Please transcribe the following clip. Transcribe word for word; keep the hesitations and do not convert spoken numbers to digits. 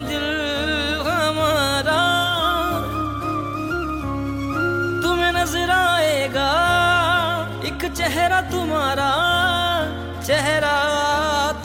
दिल हमारा तुम्हें नजर आएगा, एक चेहरा तुम्हारा चेहरा